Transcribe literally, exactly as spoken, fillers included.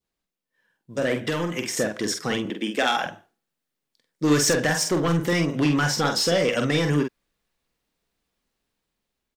but I don't accept his claim to be God. Lewis said, that's the one thing we must not say. A man who